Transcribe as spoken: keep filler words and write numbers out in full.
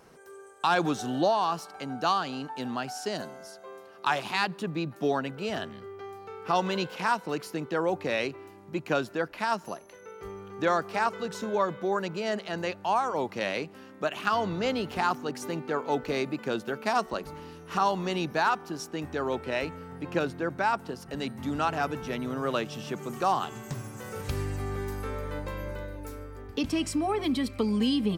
I was lost and dying in my sins. I had to be born again. How many Catholics think they're okay because they're Catholic? There are Catholics who are born again and they are okay, but how many Catholics think they're okay because they're Catholics? How many Baptists think they're okay because they're Baptists and they do not have a genuine relationship with God? It takes more than just believing